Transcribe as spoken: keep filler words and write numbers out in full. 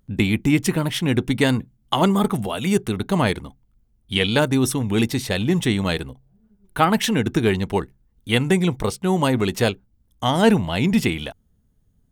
D. T. H connection എടുപ്പിക്കാൻ അവന്മാർക്ക് വലിയ തിടുക്കമായിരുന്നു, എല്ലാ ദിവസവും വിളിച്ച് ശല്യം ചെയ്യുമായിരുന്നു. കണക്ഷൻ എടുത്തുകഴിഞ്ഞപ്പോൾ എന്തെങ്കിലും പ്രശ്നവുമായി വിളിച്ചാൽ ആരും മൈൻഡ് ചെയ്യില്ല.